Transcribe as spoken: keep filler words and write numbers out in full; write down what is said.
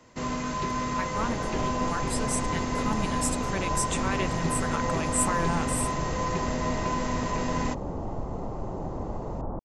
Ironically, Marxist and communist critics chided him for not going far enough.